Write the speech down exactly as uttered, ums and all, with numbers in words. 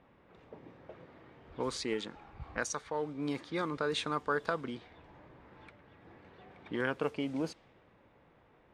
Ou seja, essa folguinha aqui, ó, não tá deixando a porta abrir. E eu já troquei duas